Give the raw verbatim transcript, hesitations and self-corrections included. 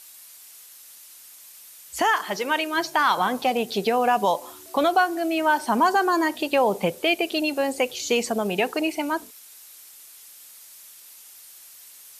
さあ始まりましたワンキャリ企業ラボ。この番組は様々な企業を徹底的に分析し、その魅力に迫って